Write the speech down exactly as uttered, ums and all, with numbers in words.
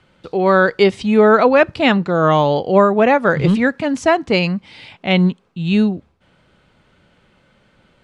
or if you're a webcam girl or whatever, mm-hmm. if you're consenting and you